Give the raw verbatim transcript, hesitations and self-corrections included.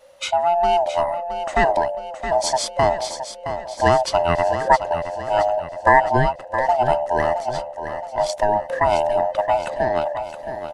She remained here, trembling, in suspense, glancing out of the window, bird-like, bleeding glances, as though praying him to make holy.